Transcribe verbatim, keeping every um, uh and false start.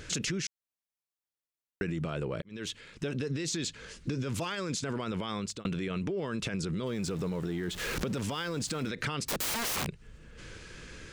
Constitution. By the way, I mean, there's there, this is the, the violence. Never mind the violence done to the unborn, tens of millions of them over the years, but the violence done to the Constitution